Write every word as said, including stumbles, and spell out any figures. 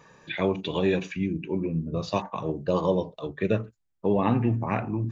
تحاول تغير فيه وتقول له ان ده صح او ده غلط او كده، هو عنده في عقله